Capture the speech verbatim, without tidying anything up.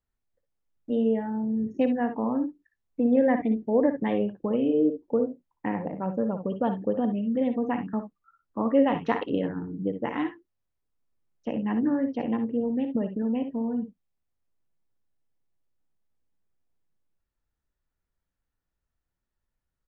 Thì ờ, xem ra có, hình như là thành phố đợt này cuối cuối à lại vào rơi vào cuối tuần, cuối tuần thì không biết em có rảnh không, có cái giải chạy uh, Việt dã, chạy ngắn thôi, chạy năm ki lô mét mười ki lô mét thôi.